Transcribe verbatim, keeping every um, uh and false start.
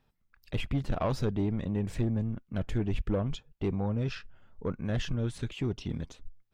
Er spielte außerdem in den Filmen "Natürlich blond", "Dämonisch" und "National Security" mit.